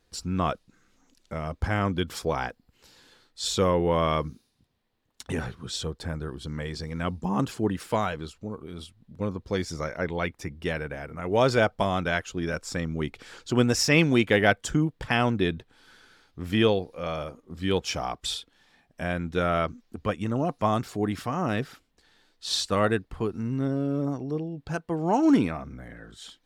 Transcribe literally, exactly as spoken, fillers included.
It's nut, uh, pounded flat. So, uh, yeah, it was so tender. It was amazing. And now Bond forty-five is one, is one of the places I, I like to get it at. And I was at Bond, actually, that same week. So in the same week, I got two pounded veal uh, veal chops. And uh, but you know what? Bond forty-five started putting uh, a little pepperoni on theirs.